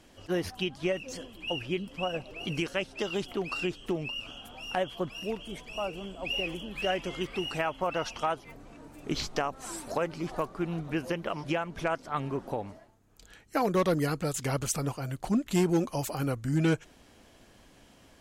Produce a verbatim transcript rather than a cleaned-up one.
Es geht jetzt auf jeden Fall in die rechte Richtung, Richtung Alfred-Bothi-Straße und auf der linken Seite Richtung Herforder Straße. Ich darf freundlich verkünden, wir sind am Jahnplatz angekommen. Ja, und dort am Jahnplatz gab es dann noch eine Kundgebung auf einer Bühne.